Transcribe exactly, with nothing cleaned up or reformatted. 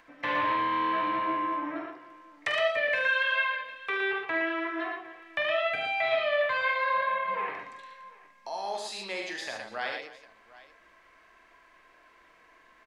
All C major sounding, right?